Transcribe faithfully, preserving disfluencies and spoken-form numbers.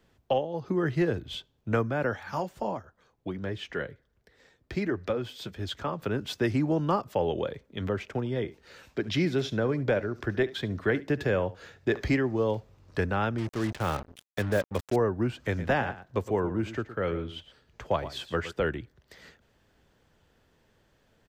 all who are his, no matter how far we may stray. Peter boasts of his confidence that he will not fall away in verse twenty-eight. But Jesus, knowing better, predicts in great detail that Peter will deny me three times, and that before a rooster, and that before a rooster crows twice. Verse thirty.